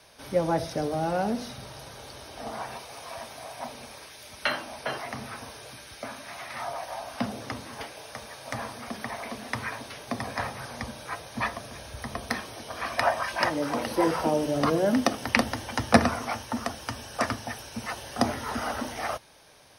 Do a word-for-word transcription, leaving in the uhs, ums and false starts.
Yavaş yavaş. Şöyle bir güzel kavuralım.